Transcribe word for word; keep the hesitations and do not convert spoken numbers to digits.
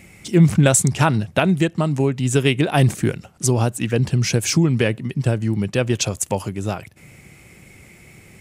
impfen lassen kann, dann wird man wohl diese Regel einführen. So hat's Eventim-Chef Schulenberg im Interview mit der Wirtschaftswoche gesagt.